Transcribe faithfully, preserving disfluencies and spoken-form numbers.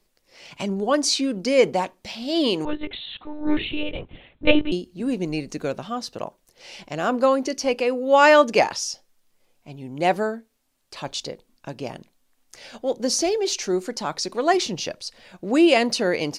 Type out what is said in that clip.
And once you did, that pain was excruciating. Maybe you even needed to go to the hospital. And I'm going to take a wild guess. And you never touched it again. Well, the same is true for toxic relationships. We enter into